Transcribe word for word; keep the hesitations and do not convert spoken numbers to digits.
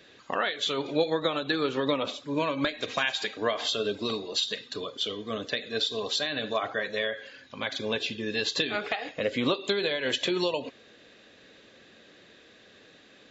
All right, so what we're going to do is we're going to we're going to make the plastic rough so the glue will stick to it. So we're going to take this little sanding block right there. I'm actually going to let you do this too. Okay. And if you look through there, there's two little